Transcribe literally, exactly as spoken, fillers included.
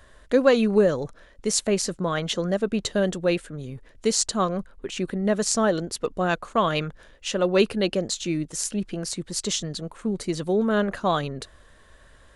Go where you will, this face of mine shall never be turned away from you. This tongue, which you can never silence but by a crime, shall awaken against you the sleeping superstitions and cruelties of all mankind.